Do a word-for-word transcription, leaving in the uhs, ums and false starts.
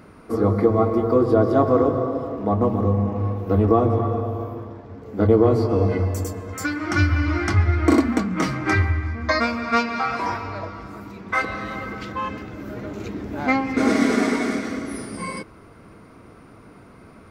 अक्षय महांती को जाजा बरो मन मरो धन्यवाद धन्यवाद।